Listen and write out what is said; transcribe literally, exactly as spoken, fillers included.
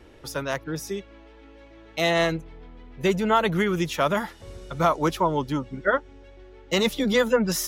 percent accuracy. And they do not agree with each other about which one will do better. And if you give them the